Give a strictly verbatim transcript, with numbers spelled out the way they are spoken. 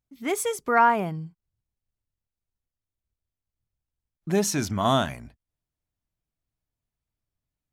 This is Brian. This is mine.